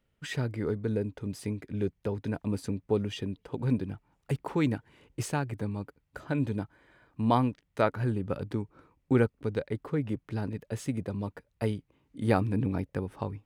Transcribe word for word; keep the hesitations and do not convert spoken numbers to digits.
ꯃꯍꯧꯁꯥꯒꯤ ꯑꯣꯏꯕ ꯂꯟ-ꯊꯨꯝꯁꯤꯡ ꯂꯨꯠ ꯇꯧꯗꯨꯅ ꯑꯃꯁꯨꯡ ꯄꯣꯂꯨꯁꯟ ꯊꯣꯛꯍꯟꯗꯨꯅ ꯑꯩꯈꯣꯏꯅ ꯏꯁꯥꯒꯤꯗꯃꯛ ꯈꯟꯗꯨꯅ ꯃꯥꯡ-ꯇꯥꯛꯍꯜꯂꯤꯕ ꯑꯗꯨ ꯎꯔꯛꯄꯗ ꯑꯩꯈꯣꯏꯒꯤ ꯄ꯭ꯂꯥꯅꯦꯠ ꯑꯁꯤꯒꯤꯗꯃꯛ ꯑꯩ ꯌꯥꯝꯅ ꯅꯨꯡꯉꯥꯏꯇꯕ ꯐꯥꯎꯏ꯫